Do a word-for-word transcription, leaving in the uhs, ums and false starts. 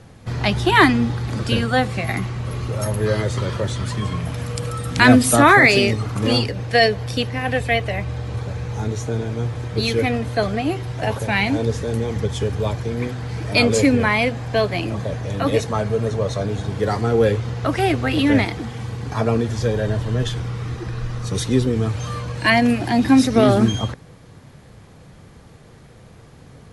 I can. Okay. Do you live here? I'll re-answer that question, excuse me. I'm yeah, sorry. The, the keypad is right there. I understand that, ma'am. You can film me. That's okay. fine. I understand, ma'am, but you're blocking me. Into my building. Okay, and okay. it's my building as well, so I need you to get out my way. Okay, what okay. unit? I don't need to tell you that information. So excuse me, ma'am. I'm uncomfortable. Excuse me. Okay.